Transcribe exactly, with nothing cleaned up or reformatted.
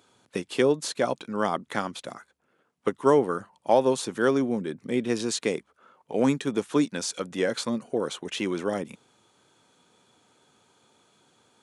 They killed, scalped, and robbed Comstock. But Grover, although severely wounded, made his escape, owing to the fleetness of the excellent horse which he was riding.